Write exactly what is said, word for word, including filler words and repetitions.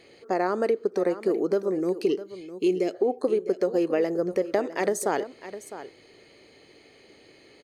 பராமரிப்பு துறைக்கு உதவும் நோக்கில் இந்த ஊக்குவிப்பு தொகை வழங்கும் திட்டம் அரசால் அரசால்